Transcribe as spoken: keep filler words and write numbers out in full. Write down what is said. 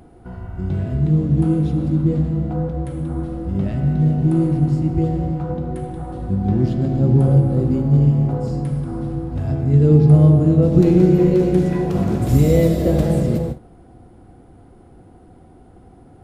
Я не увижу тебя, я ненавижу себя. Нужно кого-то винить, так не должно было быть. Где-то